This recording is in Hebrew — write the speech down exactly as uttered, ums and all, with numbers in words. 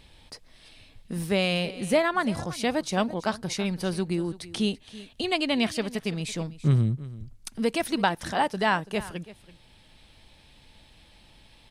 וזה למה אני חושבת שהיום כל כך קשה למצוא זוגיות. כי אם נגיד אני עכשיו יצאתי מישהו, וכיף לי בהתחלה, אתה יודע, כיף רגע.